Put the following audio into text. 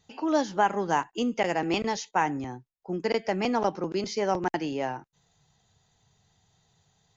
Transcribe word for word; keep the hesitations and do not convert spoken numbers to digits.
La pel·lícula es va rodar íntegrament a Espanya, concretament a la província d'Almeria.